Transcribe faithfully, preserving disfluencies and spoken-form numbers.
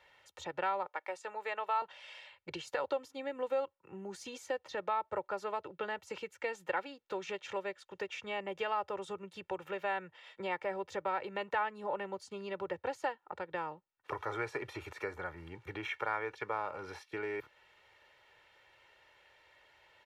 Přebral a také se mu věnoval. Když jste o tom s nimi mluvil, musí se třeba prokazovat úplné psychické zdraví? To, že člověk skutečně nedělá to rozhodnutí pod vlivem nějakého třeba i mentálního onemocnění nebo deprese a tak dál? Prokazuje se i psychické zdraví, když právě třeba zjistili